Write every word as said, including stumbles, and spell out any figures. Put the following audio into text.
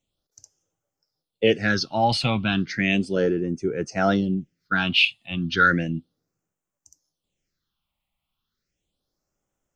It has also been translated into Italian, French, and German.